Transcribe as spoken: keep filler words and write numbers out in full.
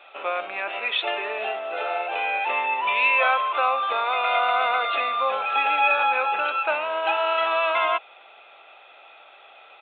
A minha tristeza e a saudade envolvia meu cantar.